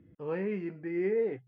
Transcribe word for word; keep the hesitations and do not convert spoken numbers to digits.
เฮ้ยยินดี